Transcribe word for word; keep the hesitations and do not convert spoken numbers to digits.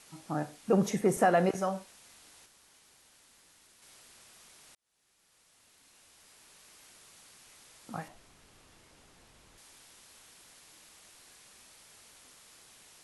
Ouais. Donc tu fais ça à la maison? Ouais.